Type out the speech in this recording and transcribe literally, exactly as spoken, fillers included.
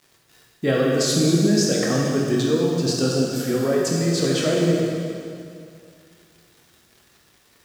Yeah, like the smoothness that comes with digital just doesn't feel right to me, so I try to make